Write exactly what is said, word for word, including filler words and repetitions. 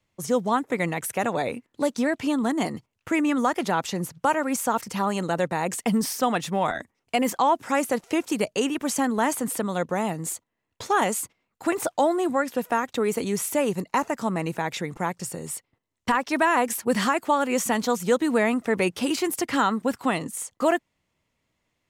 you'll want for your next getaway, like European linen, premium luggage options, buttery soft Italian leather bags, and so much more. And is all priced at fifty to eighty percent less than similar brands. Plus, Quince only works with factories that use safe and ethical manufacturing practices. Pack your bags with high-quality essentials you'll be wearing for vacations to come with Quince. Go to